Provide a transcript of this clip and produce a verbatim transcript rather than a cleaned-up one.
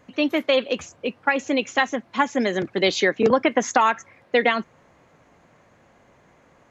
I think that they've ex- priced in excessive pessimism for this year. If you look at the stocks, they're down